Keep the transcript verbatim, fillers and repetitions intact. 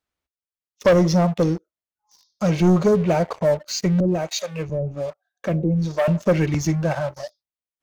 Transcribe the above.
For example, a Ruger Blackhawk single-action revolver contains one for releasing the hammer.